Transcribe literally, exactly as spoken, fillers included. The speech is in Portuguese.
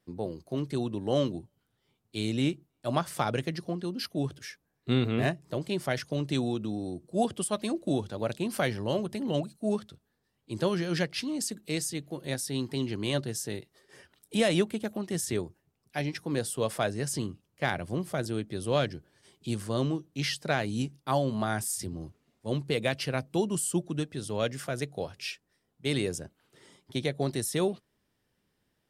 Bom, conteúdo longo, ele é uma fábrica de conteúdos curtos. Uhum. Né? Então, quem faz conteúdo curto só tem o curto. Agora, quem faz longo tem longo e curto. Então, eu já tinha esse, esse, esse entendimento, esse... E aí, o que, que aconteceu? A gente começou a fazer assim, cara, vamos fazer o episódio e vamos extrair ao máximo. Vamos pegar, tirar todo o suco do episódio e fazer corte. Beleza. O que, que aconteceu?